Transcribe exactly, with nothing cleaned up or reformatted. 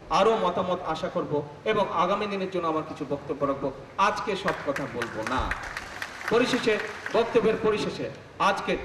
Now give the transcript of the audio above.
আরো মতামত আশা করব এবং আগামী দিনের জন্য আমার কিছু বক্তব্য রাখবো। আজকে সব কথা বলবো না। পরিশেষে বক্তব্যের পরিশেষে আজকে